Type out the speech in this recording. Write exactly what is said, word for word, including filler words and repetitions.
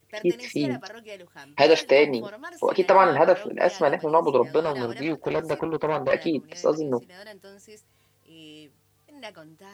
أكيد pertenecía a la في parroquia de Luján. هدف لازم تاني، conformarse واكيد طبعا la الهدف parroquia الاسمى ان احنا نعبد y la, ربنا la ونرضيه obramos والكلام ده كله طبعا ده coordinadora, اكيد، بس قصدي la انه coordinadora entonces eh, vienen a contar